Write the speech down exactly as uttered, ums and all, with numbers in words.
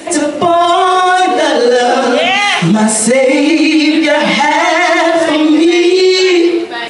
To find the love my Savior had for me.